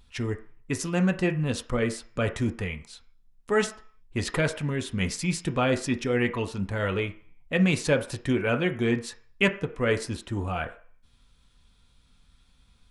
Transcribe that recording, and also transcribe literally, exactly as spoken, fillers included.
Sure, it's limited in its price by two things. First, his customers may cease to buy such articles entirely and may substitute other goods if the price is too high.